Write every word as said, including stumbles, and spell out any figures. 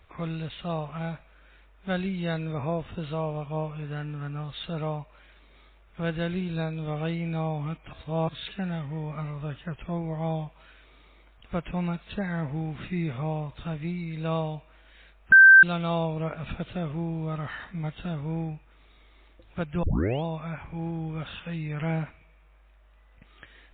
کل ساعه ولیا و حافظا و قائدا و ناصرا و دلیلا و غینا حتی تسکنه ارضک طوعا و تمتعه فیها طویلا لنا رأفته و رحمته و دعاءه و خیره